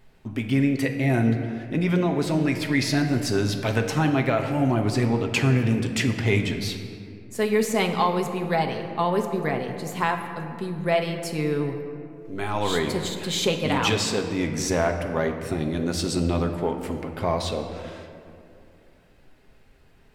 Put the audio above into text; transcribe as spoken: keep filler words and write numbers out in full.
beginning to end, and even though it was only three sentences, by the time I got home, I was able to turn it into two pages. So you're saying always be ready, always be ready. Just have, be ready to... Mallory, to, to shake it you out. You just said the exact right thing, and this is another quote from Picasso.